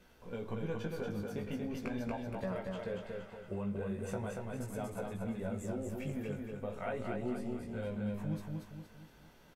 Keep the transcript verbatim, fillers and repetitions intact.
Computerchips, also C P Us werden ja noch hergestellt. Und äh, ich sag mal, insgesamt hat Nvidia so viele Bereiche, wo sie ähm, Fuß, Fuß, Fuß